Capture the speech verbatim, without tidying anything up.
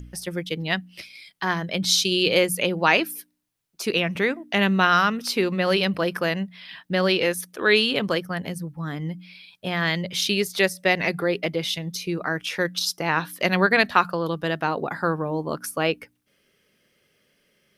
of Virginia. Um, and she is a wife to Andrew and a mom to Millie and Blakelyn. Millie is three and Blakelyn is one. And she's just been a great addition to our church staff. And we're going to talk a little bit about what her role looks like.